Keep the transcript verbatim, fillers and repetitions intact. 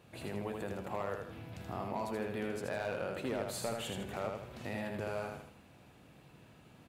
And within the part, um, all we had to do is add a P O P suction cup and uh,